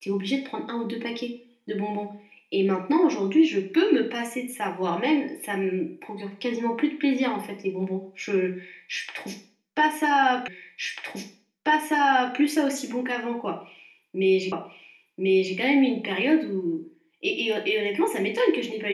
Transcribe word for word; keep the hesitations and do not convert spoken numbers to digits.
tu es obligé de prendre un ou deux paquets de bonbons. Et maintenant, aujourd'hui, je peux me passer de ça, voire même, ça me procure quasiment plus de plaisir, en fait, les bonbons. Je, je trouve pas ça, je trouve pas ça, plus ça aussi bon qu'avant, quoi. Mais j'ai, mais j'ai quand même eu une période où, et, et, et honnêtement, ça m'étonne que je n'ai pas